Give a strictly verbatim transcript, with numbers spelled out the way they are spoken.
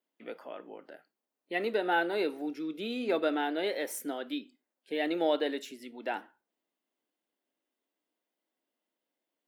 به کار برده. یعنی به معنای وجودی یا به معنای اسنادی که یعنی معادل چیزی بودن.